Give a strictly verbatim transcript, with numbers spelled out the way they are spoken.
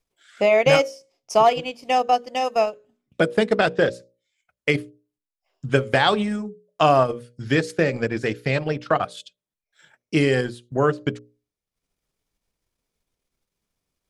There it now, is. It's all you need to know about the no vote. But think about this. A, the value of this thing that is a family trust is worth between